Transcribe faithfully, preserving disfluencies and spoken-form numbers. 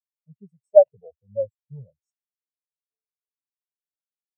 which is acceptable for most humans.